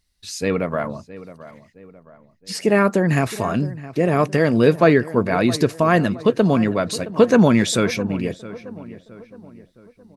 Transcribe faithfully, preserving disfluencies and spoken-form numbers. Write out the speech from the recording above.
Just say whatever I want. Say whatever I want. Say whatever I want. Just get out there and have fun. Get out there and live by your core values. Define them. Put them on your website. Put them on your social media.